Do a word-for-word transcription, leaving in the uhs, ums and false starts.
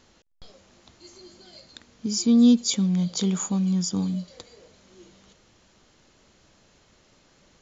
извините у меня телефон не звонит